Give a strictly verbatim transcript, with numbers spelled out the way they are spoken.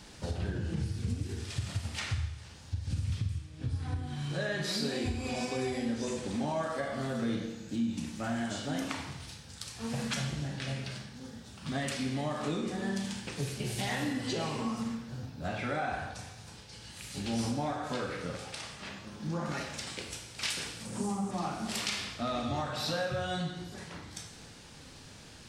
Let's see, what will be in the book of Mark? That one will be easy to find, I think. Matthew, Mark, Luke, and John. That's right. We're going to Mark first, though. Right. Uh, Mark seven,